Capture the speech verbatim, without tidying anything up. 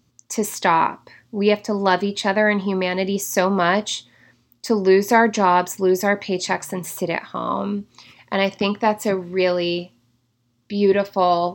to stop. We have to love each other and humanity so much to lose our jobs, lose our paychecks, and sit at home. And I think that's a really beautiful